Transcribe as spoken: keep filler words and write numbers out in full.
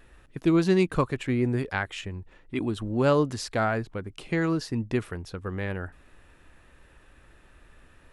If there was any coquetry in the action, it was well disguised by the careless indifference of her manner.